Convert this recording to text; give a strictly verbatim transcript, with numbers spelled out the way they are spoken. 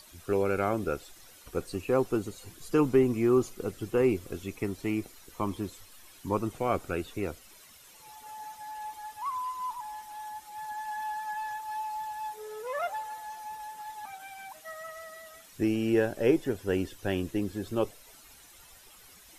the floor around us. But the shelf is still being used uh, today, as you can see from this modern fireplace here. The uh, age of these paintings is not